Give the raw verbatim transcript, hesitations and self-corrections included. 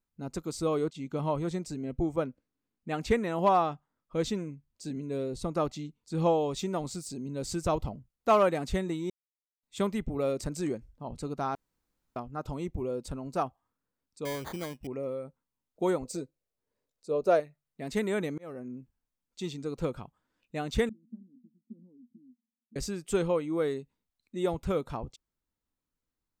那这个时候有几个齁优先指明的部分，两千年的话和信指明了宋兆基，之后兴农是指明了施昭同，到了两千零一兄弟补了陈致远，哦，这个大家知道。那统一补了陈荣照，之后兴农补了郭永志，之后在两千零二年没有人进行这个特考，两千零三年也是最后一位利用特考